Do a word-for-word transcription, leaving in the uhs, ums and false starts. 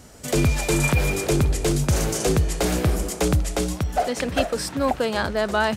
There's some people snorkeling out there by